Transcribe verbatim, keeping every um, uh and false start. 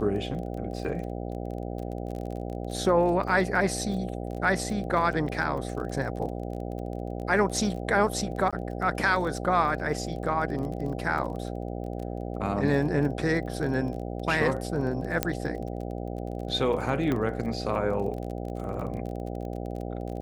inspiration, I would say. So I, I see I see God in cows, for example. I don't see I don't see God, a cow as God. I see God in, in cows, um, and in and in pigs, and in plants, sure. and in everything. So how do you reconcile um,